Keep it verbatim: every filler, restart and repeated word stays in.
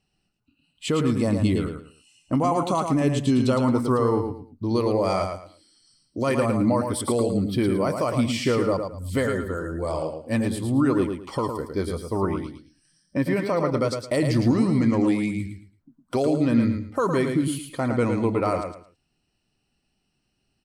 Showed it again here. And while we're talking edge dudes, I wanted to throw the little uh, light on Marcus Golden, too. I thought he showed up very, very well and is really perfect as a three. And if you want to talk about the best edge room in the league, Golden and Herbig, who's kind of been a little bit out of